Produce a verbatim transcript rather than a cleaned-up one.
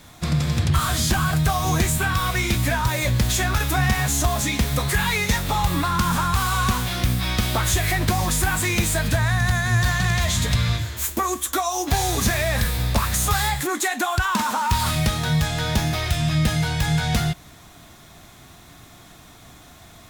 A žár touhy stráví kraj, že mrtvé shoří, to krajině pomáhá. Pak všechen kouř srazí se v déšť, v prudkou bouři, pak svléknutě do náha.